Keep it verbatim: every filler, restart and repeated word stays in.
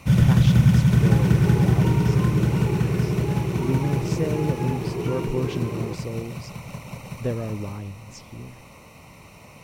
passions for we may say of an obscure portion of ourselves, there are lions here.